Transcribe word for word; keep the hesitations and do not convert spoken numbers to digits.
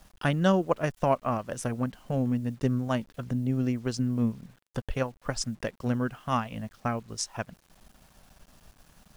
I know what I thought of as I went home in the dim light of the newly risen moon, the pale crescent that glimmered high in a cloudless heaven.